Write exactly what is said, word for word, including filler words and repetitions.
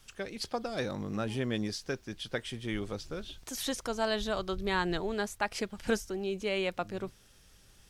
i spadają na ziemię niestety. Czy tak się dzieje u was też? To wszystko zależy od odmiany. U nas tak się po prostu nie dzieje. Papierów